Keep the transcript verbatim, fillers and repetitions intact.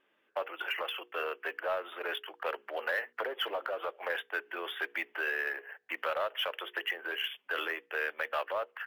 patruzeci la sută de gaz, restul cărbune. Prețul la gaz acum este deosebit de liberat, șapte sute cincizeci de lei pe megawatt.